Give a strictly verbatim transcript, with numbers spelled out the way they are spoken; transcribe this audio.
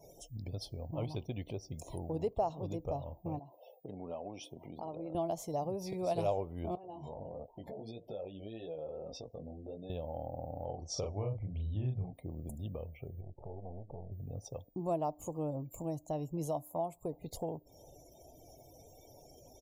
Bien sûr. Voilà. Ah oui, c'était du classique. Au, au départ, au, au départ. départ hein. Voilà. Et le Moulin Rouge, c'est plus... Ah oui, non, là, c'est la revue, c'est, voilà. C'est la revue. Voilà. Bon, et quand vous êtes arrivé il y a un certain nombre d'années en Haute-Savoie, publié, donc vous vous êtes dit, bah, je vais probablement pour bien ça. Voilà, pour, pour rester avec mes enfants, je pouvais plus trop...